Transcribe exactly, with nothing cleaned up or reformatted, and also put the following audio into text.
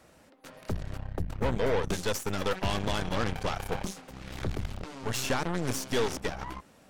We're more than just another online learning platform. We're shattering the skills gap